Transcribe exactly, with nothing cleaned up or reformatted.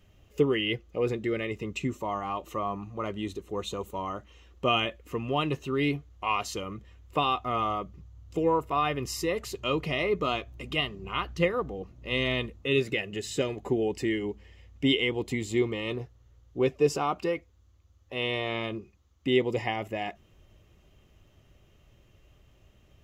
three. I wasn't doing anything too far out from what I've used it for so far. But from one to three, awesome. Five, uh, four, five, and six, okay. But again, not terrible. And it is, again, just so cool to be able to zoom in with this optic and be able to have that